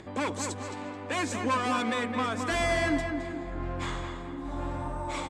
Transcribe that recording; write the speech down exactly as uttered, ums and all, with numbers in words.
Post! This is where I made my stand!